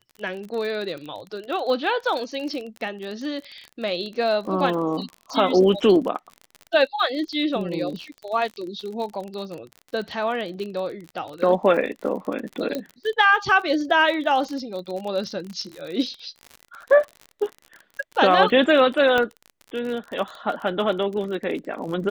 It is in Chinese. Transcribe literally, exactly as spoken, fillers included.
难过又有点矛盾，就我觉得这种心情感觉是每一个不管你是、嗯、很无助吧，对，不管你是基于什么理由、嗯、去国外读书或工作什么的台湾人一定都会遇到的，都会都会对，只是大家差别是大家遇到的事情有多么的神奇而已。对啊，我觉得这个这个就是有很很多很多故事可以讲，我们之